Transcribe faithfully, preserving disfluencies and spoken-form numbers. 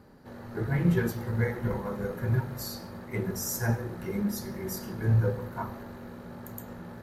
The Rangers prevailed over the Canucks in a seven-game series to win the cup.